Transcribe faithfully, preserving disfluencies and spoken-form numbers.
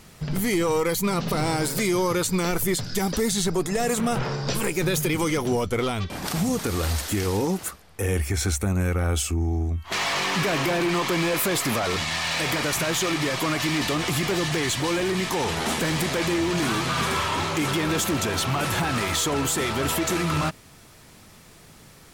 Δύο ώρες να πας, δύο ώρες να έρθεις και αν πέσεις σε μποτιλιάρισμα, βρήκεται στρίβο για Waterland. Waterland και οπ, έρχεσαι στα νερά σου. Gagarin Open Air Festival. Εγκαταστάσεις Ολυμπιακών Ακινήτων, γήπεδο baseball ελληνικό. πέμπτη πέντε Ιουλίου. Iggy and the Stooges, Mad Honey, Soul Savers featuring